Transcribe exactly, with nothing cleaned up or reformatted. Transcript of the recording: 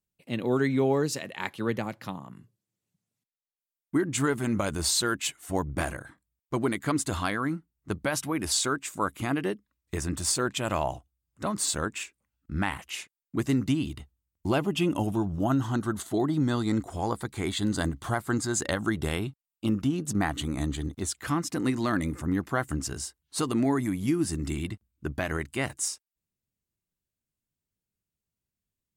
and order yours at Acura dot com. We're driven by the search for better. But when it comes to hiring, the best way to search for a candidate isn't to search at all. Don't search. Match with Indeed. Leveraging over one hundred forty million qualifications and preferences every day, Indeed's matching engine is constantly learning from your preferences. So the more you use Indeed, the better it gets.